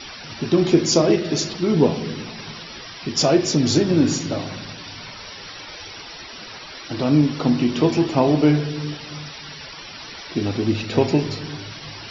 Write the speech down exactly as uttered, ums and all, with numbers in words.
Die dunkle Zeit ist rüber. Die Zeit zum Singen ist da. Und dann kommt die Turteltaube, die natürlich turtelt